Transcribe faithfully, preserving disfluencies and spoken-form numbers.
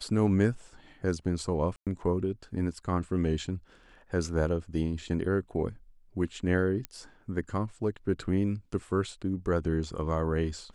Snow myth has been so often quoted in its confirmation as that of the ancient Iroquois, which narrates the conflict between the first two brothers of our race.